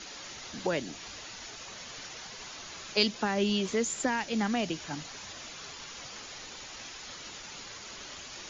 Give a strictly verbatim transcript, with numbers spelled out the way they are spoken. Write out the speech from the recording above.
Bueno, el país está en América.